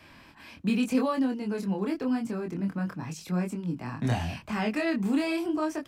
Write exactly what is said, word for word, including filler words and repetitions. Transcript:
미리 재워놓는 거 좀 오랫동안 재워두면 그만큼 맛이 좋아집니다. 네. 닭을 물에 헹궈서